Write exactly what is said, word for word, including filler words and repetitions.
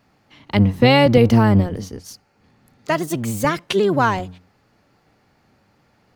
and fair data analysis. That is exactly why